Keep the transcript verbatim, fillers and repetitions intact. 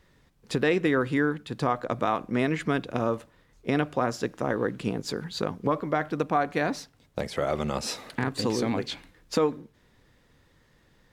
Today they are here to talk about management of anaplastic thyroid cancer. So welcome back to the podcast. Thanks for having us. Absolutely. Thanks so much. So